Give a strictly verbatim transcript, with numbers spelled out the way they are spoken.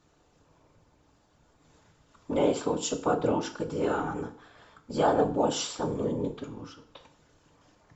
У меня есть лучшая подружка Диана. Диана больше со мной не дружит.